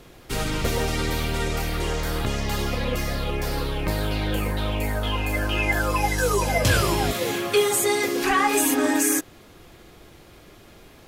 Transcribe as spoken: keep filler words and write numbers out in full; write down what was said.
Is it priceless?